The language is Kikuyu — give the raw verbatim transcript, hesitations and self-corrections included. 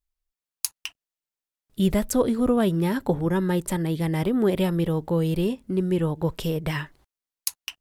Ithatũ igũrũ wa inya kũhũra maita na igana rĩmwe rĩa mĩrongo ĩrĩ nĩ mĩrongo kenda.